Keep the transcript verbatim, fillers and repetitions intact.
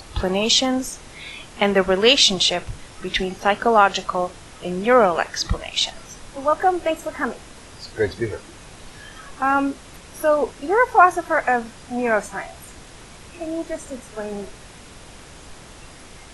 explanations and the relationship between psychological and neural explanations. Welcome, thanks for coming. It's great to be here. Um, so, you're a philosopher of neuroscience. Can you just explain